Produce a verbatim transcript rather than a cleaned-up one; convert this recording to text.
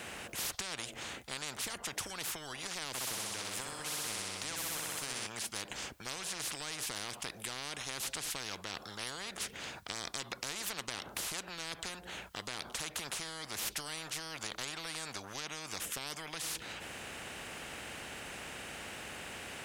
study. And in chapter twenty-four, you have some diverse and different things that Moses lays out that God has to say about marriage, uh, even about kidnapping, about taking care of the stranger, the alien, the widow, the fatherless.